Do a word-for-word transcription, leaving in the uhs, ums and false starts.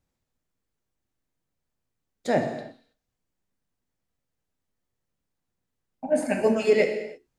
Certo. Ma questo è come dire,